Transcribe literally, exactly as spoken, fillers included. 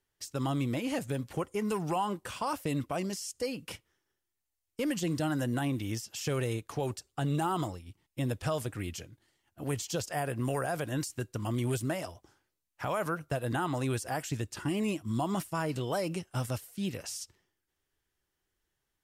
The mummy may have been put in the wrong coffin by mistake. Imaging done in the nineties showed a, quote, anomaly in the pelvic region, which just added more evidence that the mummy was male. However, that anomaly was actually the tiny mummified leg of a fetus.